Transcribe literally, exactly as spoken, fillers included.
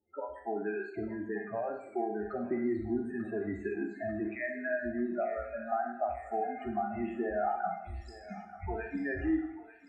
cost holders can use their cross-border companies' goods and services, and they can uh, use our online platform to manage their accounts. For the energy